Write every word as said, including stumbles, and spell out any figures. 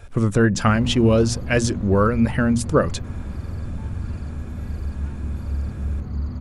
For the third time, she was, as it were, in the heron's throat.